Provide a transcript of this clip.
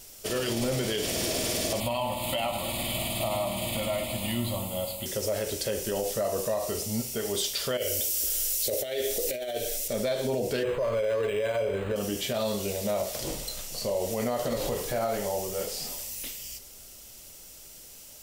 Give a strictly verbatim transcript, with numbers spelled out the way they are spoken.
Very limited amount of fabric um, that I can use on this because I had to take the old fabric off that was trimmed. So if I add uh, that little Dacron that I already added is going to be challenging enough. So we're not going to put padding over this.